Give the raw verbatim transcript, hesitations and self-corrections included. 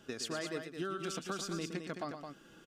this, right? If you're just a person they picked up on